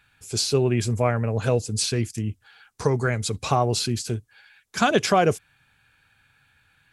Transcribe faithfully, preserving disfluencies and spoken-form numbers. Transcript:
facilities, environmental health and safety programs and policies to kind of try to